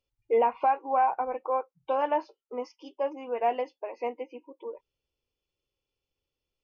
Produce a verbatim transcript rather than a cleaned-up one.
La fatwa abarcó todas las mezquitas liberales presentes y futuras.